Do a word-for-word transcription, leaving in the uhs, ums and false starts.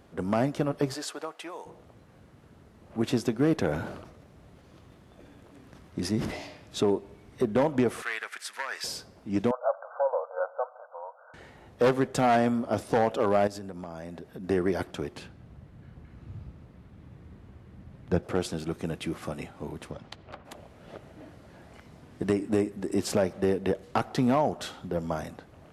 The mind cannot exist without you. Which is the greater? You see? So don't be afraid of its voice. You don't have to follow. There are some people, every time a thought arises in the mind, they react to it. That person is looking at you funny. Oh, which one? They, they, it's like they're, they're acting out their mind.